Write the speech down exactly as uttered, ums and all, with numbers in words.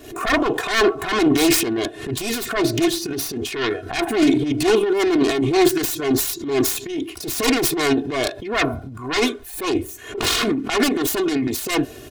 incredible com- commendation that Jesus Christ gives to this centurion. After he, he deals with him and, and hears this man, man speak, to say to this man that you have great faith. I think there's something to be said